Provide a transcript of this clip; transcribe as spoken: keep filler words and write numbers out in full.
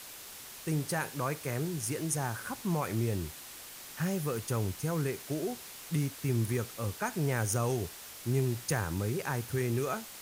Tình trạng đói kém diễn ra khắp mọi miền. Hai vợ chồng theo lệ cũ đi tìm việc ở các nhà giàu, nhưng chả mấy ai thuê nữa.